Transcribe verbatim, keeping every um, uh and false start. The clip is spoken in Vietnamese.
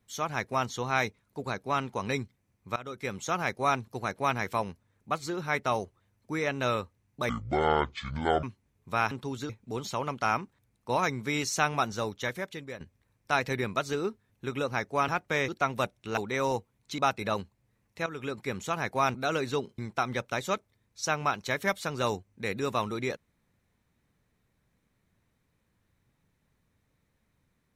soát hải quan số hai, Cục Hải quan Quảng Ninh và đội kiểm soát hải quan, Cục Hải quan Hải Phòng bắt giữ hai tàu Q N bảy ba chín lăm và thu giữ bốn sáu năm tám có hành vi sang mạn dầu trái phép trên biển. Tại thời điểm bắt giữ, lực lượng hải quan H P giữ tang vật là dầu đê ô trị ba tỷ đồng. Theo lực lượng kiểm soát hải quan đã lợi dụng tạm nhập tái xuất, sang mạn trái phép xăng dầu để đưa vào nội địa.